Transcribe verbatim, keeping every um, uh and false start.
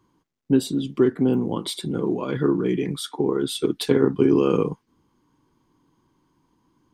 Missus Brickman wants to know why her rating score is so terribly low.